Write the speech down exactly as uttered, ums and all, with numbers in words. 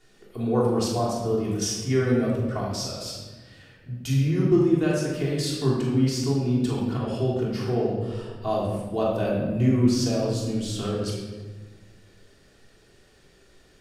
more of a responsibility of the steering of the process. Do you believe that's the case, or do we still need to kind of hold control of what that new sales, new service